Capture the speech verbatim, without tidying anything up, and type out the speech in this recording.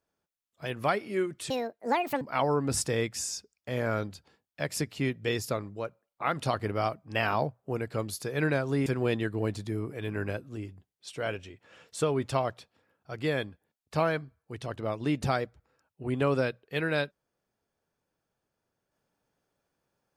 I invite you to, to learn from our mistakes and execute based on what I'm talking about now when it comes to internet leads and when you're going to do an internet lead strategy. So we talked, again, time. We talked about lead type. We know that internet